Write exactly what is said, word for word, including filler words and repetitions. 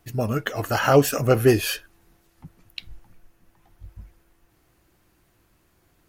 He is monarch of the House of Aviz.